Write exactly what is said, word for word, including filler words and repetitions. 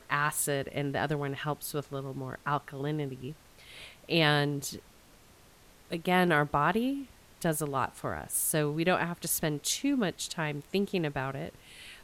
acid and the other one helps with a little more alkalinity. And again, our body does a lot for us. So we don't have to spend too much time thinking about it,